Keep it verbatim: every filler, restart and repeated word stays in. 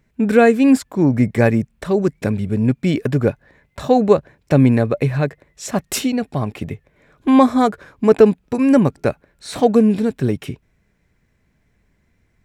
Driving ꯁ꯭ꯀꯨꯜꯒꯤ ꯒꯥꯔꯤ ꯊꯧꯕ ꯇꯝꯕꯤꯕ ꯅꯨꯄꯤ ꯑꯗꯨꯒ ꯊꯧꯕ ꯇꯝꯃꯤꯟꯅꯕ ꯑꯩꯍꯥꯛ ꯁꯥꯊꯤꯅ ꯄꯥꯝꯈꯤꯗꯦ ꯫ ꯃꯍꯥꯛ ꯃꯇꯝ ꯄꯨꯝꯅꯃꯛꯇ ꯁꯥꯎꯒꯟꯗꯨꯅꯇ ꯂꯩꯈꯤ ꯫